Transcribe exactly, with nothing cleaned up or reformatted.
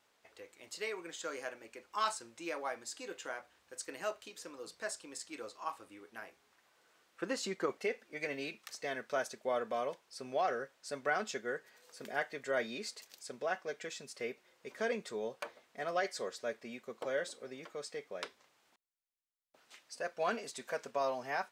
And today we're going to show you how to make an awesome D I Y mosquito trap that's going to help keep some of those pesky mosquitoes off of you at night. For this UCoke tip, you're going to need a standard plastic water bottle, some water, some brown sugar, some active dry yeast, some black electrician's tape, a cutting tool, and a light source like the UCoke Claris or the UCoke Stake Light. Step one is to cut the bottle in half